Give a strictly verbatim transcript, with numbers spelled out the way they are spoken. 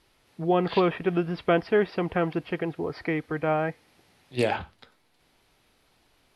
one closer to the dispenser, sometimes the chickens will escape or die. Yeah.